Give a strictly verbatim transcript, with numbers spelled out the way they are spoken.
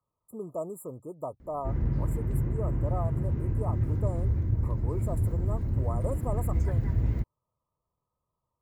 मिनटांनी संकेत धाडटा अशें दिसपी अंतराळांतल्या एके आकृतायेन खगोलशास्त्रज्ञांक कुवाड्याच घाला सामकें.